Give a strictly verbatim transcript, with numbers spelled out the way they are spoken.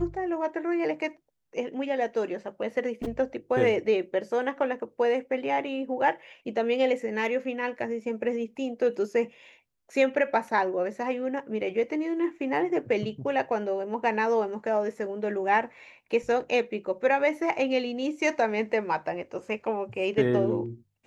gustan los Battle Royale es que es muy aleatorio, o sea, puede ser distintos tipos Sí. de, de personas con las que puedes pelear y jugar, y también el escenario final casi siempre es distinto, entonces siempre pasa algo. A veces hay una, mira, yo he tenido unas finales de película cuando hemos ganado o hemos quedado de segundo lugar que son épicos, pero a veces en el inicio también te matan, entonces como que hay de todo. Sí.